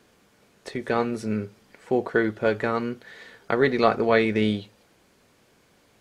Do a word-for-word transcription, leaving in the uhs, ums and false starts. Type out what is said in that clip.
two guns and four crew per gun. I really like the way the